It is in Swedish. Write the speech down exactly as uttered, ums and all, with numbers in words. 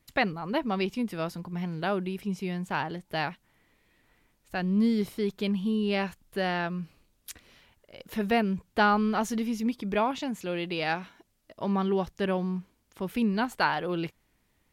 spännande. Man vet ju inte vad som kommer hända och det finns ju en så här lite så här nyfikenhet, eh, förväntan. Alltså det finns ju mycket bra känslor i det om man låter dem få finnas där och